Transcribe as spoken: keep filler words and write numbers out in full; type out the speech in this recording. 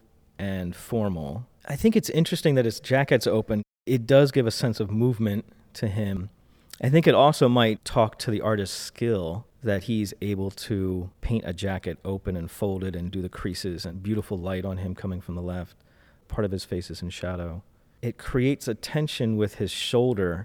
and formal. I think it's interesting that his jacket's open. It does give a sense of movement to him. I think it also might talk to the artist's skill that he's able to paint a jacket open and folded and do the creases and beautiful light on him coming from the left. Part of his face is in shadow. It creates a tension with his shoulder